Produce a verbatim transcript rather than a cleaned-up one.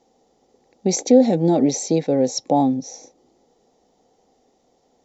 we still have not received a response